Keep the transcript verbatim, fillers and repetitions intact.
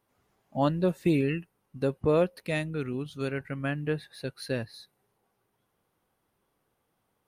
On the field, the Perth Kangaroos were a tremendous success.